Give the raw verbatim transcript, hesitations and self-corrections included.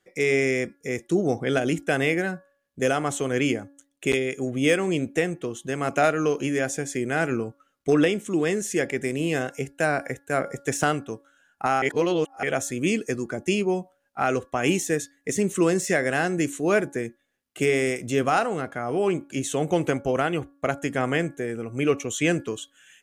eh, estuvo en la lista negra de la masonería, que hubieron intentos de matarlo y de asesinarlo por la influencia que tenía esta, esta, este santo a la era civil, educativo, a los países, esa influencia grande y fuerte que llevaron a cabo y son contemporáneos prácticamente de los mil ochocientos,